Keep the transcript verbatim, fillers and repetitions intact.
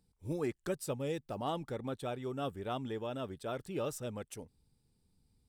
હું એક જ સમયે તમામ કર્મચારીઓના વિરામ લેવાના વિચારથી અસહમત છું.